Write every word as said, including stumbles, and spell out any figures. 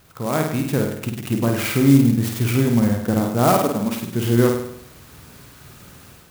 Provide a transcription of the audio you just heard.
Москва, Питер – это какие-то такие большие, недостижимые города, потому что ты живешь